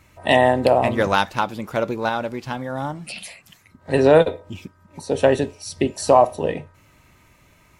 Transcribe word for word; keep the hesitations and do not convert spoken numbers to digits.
And um, and your laptop is incredibly loud every time you're on? Is it? So I should speak softly.